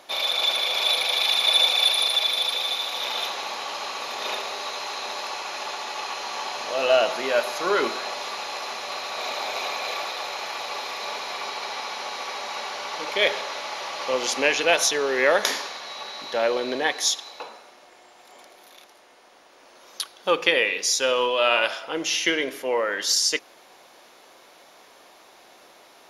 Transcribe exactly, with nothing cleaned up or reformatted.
Voila, we are through. Okay, so I'll just measure that, see where we are, dial in the next. Okay, so uh, I'm shooting for six.